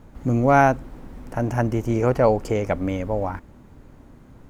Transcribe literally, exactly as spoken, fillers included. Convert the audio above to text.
มึงว่าทันทันทีทีเขาจะโอเคกับเมย์ปะวะ